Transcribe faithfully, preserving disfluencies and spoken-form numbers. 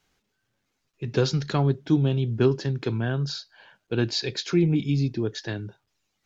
It doesn't come with too many built-in commands, but it's extremely easy to extend.